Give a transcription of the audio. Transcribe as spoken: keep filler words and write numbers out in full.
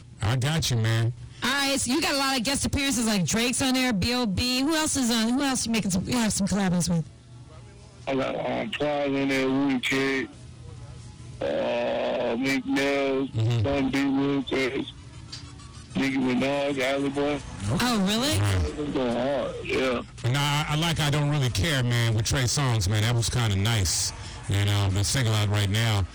I got you, man. All right, so you got a lot of guest appearances like Drake's on there, B O B. Who else is on? Who else you making some? You have some collabs with? I got um, Plies on there, Woody Kid, uh, Meek Mills, mm-hmm. Bun B. Lucas, Nicki Minaj, Alibi. Okay. Oh, really? It's going hard, yeah. Nah, I, I like I Don't Really Care, man, with Trey Songz, man. That was kind of nice. You know, I've been singing out right now.